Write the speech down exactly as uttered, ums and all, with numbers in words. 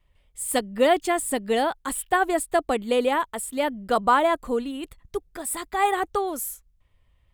सगळंच्या सगळं अस्ताव्यस्त पडलेल्या असल्या गबाळ्या खोलीत तू कसा काय राहतोस?